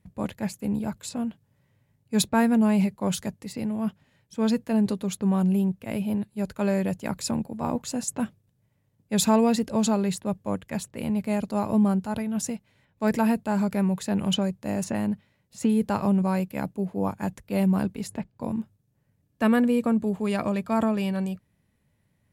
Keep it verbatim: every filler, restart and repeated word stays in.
podcastin jakson. Jos päivän aihe kosketti sinua, suosittelen tutustumaan linkkeihin, jotka löydät jakson kuvauksesta. Jos haluaisit osallistua podcastiin ja kertoa oman tarinasi, voit lähettää hakemuksen osoitteeseen siitä on vaikea puhua at gmail piste com. Tämän viikon puhuja oli Karoliina Nikkola.